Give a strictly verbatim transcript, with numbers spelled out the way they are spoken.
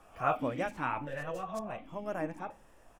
ครับขออนุญาตถามเลยนะครับว่าห้องไหนห้องอะไรนะครับ